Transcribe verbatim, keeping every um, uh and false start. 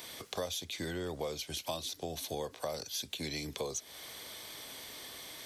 The prosecutor was responsible for prosecuting both